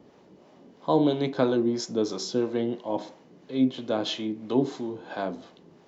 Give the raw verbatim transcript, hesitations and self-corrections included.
How Many Calories Does A Serving of Agedashi Dofu Have